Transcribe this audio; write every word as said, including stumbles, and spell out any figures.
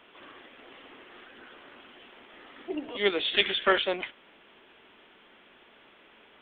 You're the sickest person.